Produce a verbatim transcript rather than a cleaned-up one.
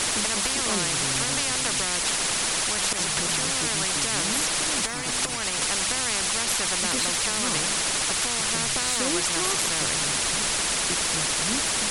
in a beeline through the underbrush, which is peculiarly dense, very thorny, and very aggressive in that locality. A full half hour was necessary.